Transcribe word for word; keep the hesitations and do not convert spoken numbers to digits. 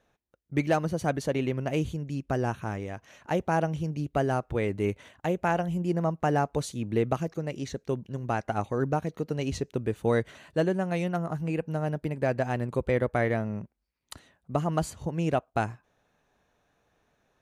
bigla mo sasabi sarili mo na ay hindi pala kaya, ay parang hindi pala pwede, ay parang hindi naman pala posible, bakit ko naisip to nung bata ako, or bakit ko to naisip to before. Lalo na ngayon, ang, ang hirap na nga ng pinagdadaanan ko, pero parang baka mas humirap pa